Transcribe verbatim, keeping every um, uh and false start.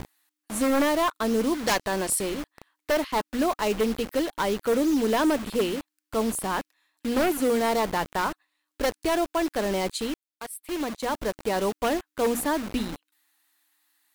जुळणारा अनुरूप दाता नसेल तर हॅप्लो आयडेंटिकल आईकडून मुलामध्ये कंसात न जुळणारा दाता प्रत्यारोपण करण्याची अस्थिमज्जा प्रत्यारोपण कंसात बी